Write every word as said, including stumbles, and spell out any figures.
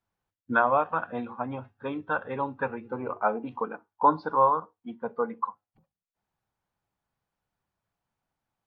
Navarra en los años treinta era un territorio agrícola, conservador y católico.